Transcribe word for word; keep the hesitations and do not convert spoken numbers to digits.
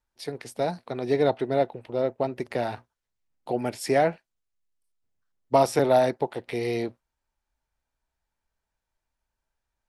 que está, cuando llegue la primera computadora cuántica comercial, va a ser la época que